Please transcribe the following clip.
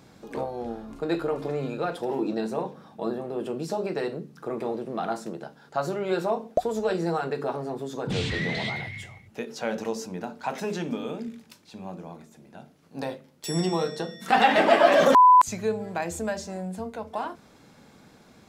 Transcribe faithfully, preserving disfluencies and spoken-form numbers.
어. 근데 그런 분위기가 저로 인해서 어느 정도 좀 희석이 된 그런 경우도 좀 많았습니다. 다수를 위해서 소수가 희생하는데 그 항상 소수가 저였던 경우가 많았죠. 네, 잘 들었습니다. 같은 질문 질문하도록 하겠습니다. 네, 질문이 뭐였죠? 지금 말씀하신 성격과